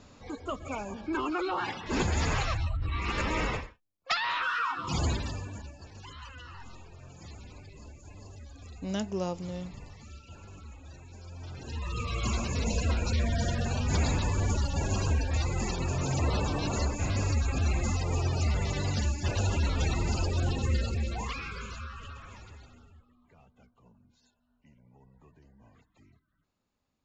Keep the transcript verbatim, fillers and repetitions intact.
Questo ok? No, non lo è! На главную.